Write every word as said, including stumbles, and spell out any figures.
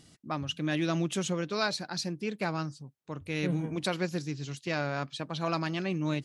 vamos, que me ayuda mucho, sobre todo a, a sentir que avanzo, porque uh-huh. muchas veces dices, hostia, se ha pasado la mañana y no he